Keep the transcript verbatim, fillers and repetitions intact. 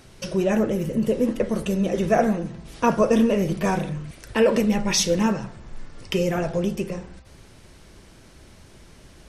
Cuidaron evidentemente porque me ayudaron a poderme dedicar a lo que me apasionaba, que era la política.